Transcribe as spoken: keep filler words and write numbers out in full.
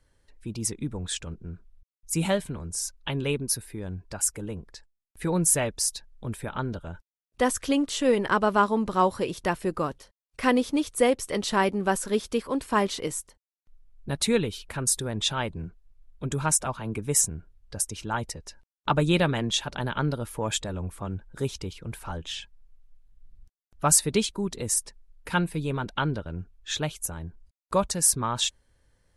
wie diese Übungsstunden. Sie helfen uns, ein Leben zu führen, das gelingt. Für uns selbst und für andere. Das klingt schön, aber warum brauche ich dafür Gott? Kann ich nicht selbst entscheiden, was richtig und falsch ist? Natürlich kannst du entscheiden. Und du hast auch ein Gewissen, das dich leitet. Aber jeder Mensch hat eine andere Vorstellung von richtig und falsch. Was für dich gut ist, kann für jemand anderen schlecht sein. Gottes Maßstab